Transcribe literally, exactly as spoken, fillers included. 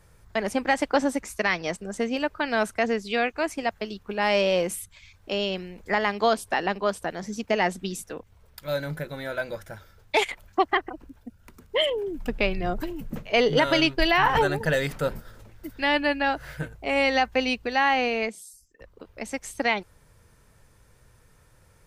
Bueno, siempre hace cosas extrañas. No sé si lo conozcas, es Yorgos y la película es em, La Langosta, Langosta. No sé si te la has visto. Oh, nunca he comido langosta. Ok, no. El- la No, película, no, nunca la he visto. no, no, no. Eh, la película es, es extraña.